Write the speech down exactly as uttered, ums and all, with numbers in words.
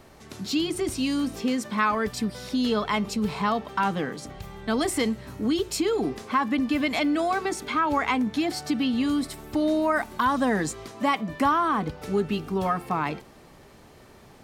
Jesus used his power to heal and to help others. Now listen, we too have been given enormous power and gifts to be used for others, that God would be glorified.